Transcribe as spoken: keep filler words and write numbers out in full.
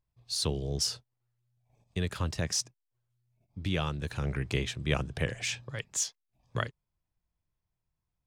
souls in a context beyond the congregation, beyond the parish. Right. Right.